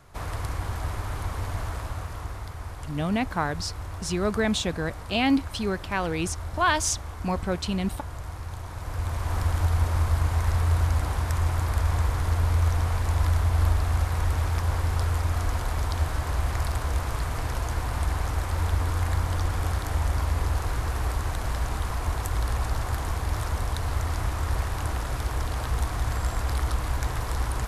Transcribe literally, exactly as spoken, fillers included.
No net carbs, zero gram sugar, and fewer calories, plus more protein and fiber.